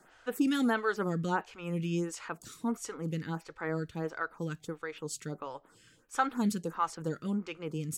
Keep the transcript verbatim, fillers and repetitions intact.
The female members of our Black communities have constantly been asked to prioritize our collective racial struggle, sometimes at the cost of their own dignity and